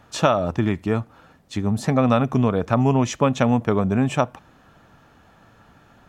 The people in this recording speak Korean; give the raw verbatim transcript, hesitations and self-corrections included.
차 드릴게요. 지금 생각나는 그 노래 단문 오십 원 장문 백 원 드는 샵